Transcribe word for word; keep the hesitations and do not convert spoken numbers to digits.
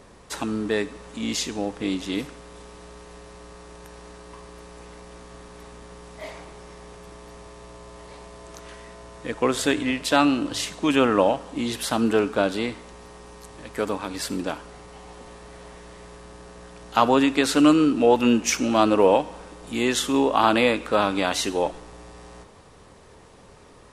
삼백이십오 페이지 골로새 일 장 십구 절로 이십삼 절까지 교독하겠습니다. 아버지께서는 모든 충만으로 예수 안에 거하게 하시고